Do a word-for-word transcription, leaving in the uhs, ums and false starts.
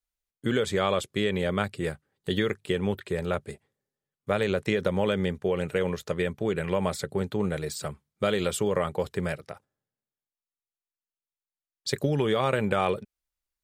Ylös ja alas pieniä mäkiä ja jyrkkien mutkien läpi. Välillä tietä molemmin puolin reunustavien puiden lomassa kuin tunnelissa, välillä suoraan kohti merta. Se kuului Arendal